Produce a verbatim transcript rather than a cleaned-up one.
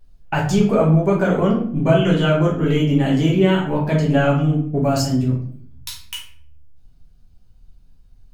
Atiku Abubakar on ballo jagorɗo leydi Nigeria wakkati laamu Obasanjo.